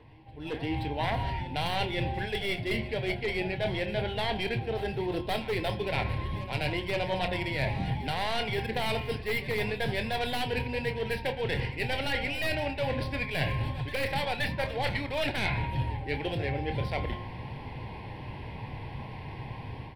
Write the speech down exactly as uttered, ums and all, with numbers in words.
உள்ள ஜெயிச்சிருவான். நான் என் பிள்ளையை ஜெயிக்க வைக்க என்னிடம் என்னவெல்லாம் இருக்கிறது என்று ஒரு தந்தை நம்புகிறான். ஆனா நீங்க நம்ப மாட்டேங்கிறீங்க. நான் எதிர்காலத்தில் ஜெயிக்க என்னிடம் என்னவெல்லாம் இருக்குன்னு இன்னைக்கு ஒரு லிஸ்ட் போடு. என்னவெல்லாம் இல்லைன்னு ஒரு லிஸ்ட் இருக்குல்ல. You guys have a list of what you don't have. என் குடும்பத்தில் எவனுமே பெருசா படி